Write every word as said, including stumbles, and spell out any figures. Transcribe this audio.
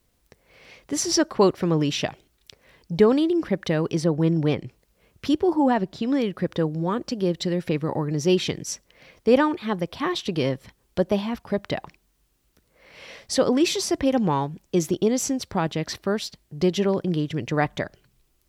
This is a quote from Alicia. Donating crypto is a win-win. People who have accumulated crypto want to give to their favorite organizations. They don't have the cash to give, but they have crypto. So Alicia Cepeda Mal is the Innocence Project's first digital engagement director.